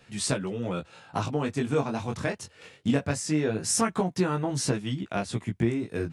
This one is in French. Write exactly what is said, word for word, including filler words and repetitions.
du salon. Euh, Armand est éleveur à la retraite. Il a passé euh, cinquante et un ans de sa vie à s'occuper euh,